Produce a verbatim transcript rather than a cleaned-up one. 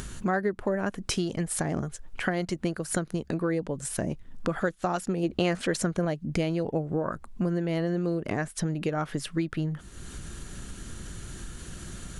Margaret poured out the tea in silence, trying to think of something agreeable to say, but her thoughts made answer something like Daniel O'Rourke when the man in the moon asked him to get off his reaping.